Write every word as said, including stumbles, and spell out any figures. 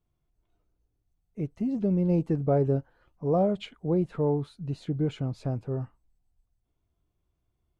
It is dominated by the large Waitrose distribution centre.